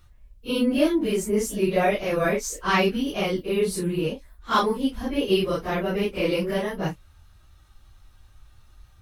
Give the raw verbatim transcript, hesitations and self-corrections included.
Indian business leader awards আই B L এৰ জুৰীয়ে সামূহিকভাৱে এই বঁটাৰ বাবে তেলেংগানা